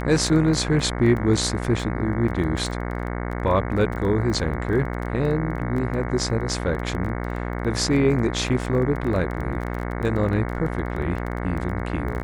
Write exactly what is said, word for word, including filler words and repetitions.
As soon as her speed was sufficiently reduced, Bob let go his anchor, and we had the satisfaction of seeing that she floated lightly and on a perfectly even keel.